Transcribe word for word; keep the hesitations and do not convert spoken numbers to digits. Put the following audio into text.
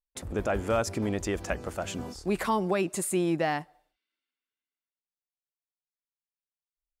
with a diverse community of tech professionals. We can't wait to see you there.